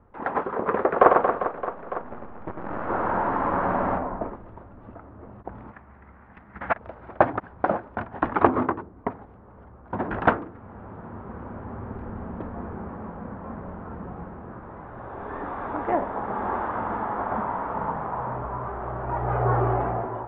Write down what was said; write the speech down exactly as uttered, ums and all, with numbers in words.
Good.